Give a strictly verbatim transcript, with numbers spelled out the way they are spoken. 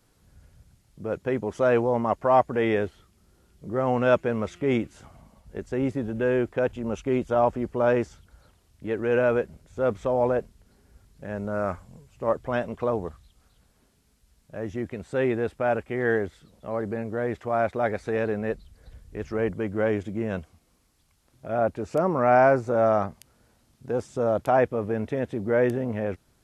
But people say, well, my property is grown up in mesquites. It's easy to do. Cut your mesquites off your place, get rid of it, subsoil it, and uh, start planting clover. As you can see, this paddock here has already been grazed twice, like I said, and it, it's ready to be grazed again. Uh, to summarize, uh, this uh, type of intensive grazing has